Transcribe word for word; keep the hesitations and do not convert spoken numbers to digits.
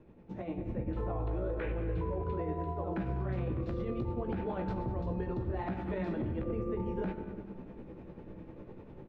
Pain say it's all good, but when the smoke clears, it's so strange. Jimmy twenty-one comes from a middle class family and thinks that he's a